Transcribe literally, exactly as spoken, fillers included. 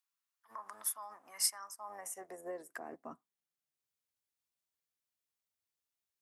Ama bunu son yaşayan son nesil bizleriz galiba.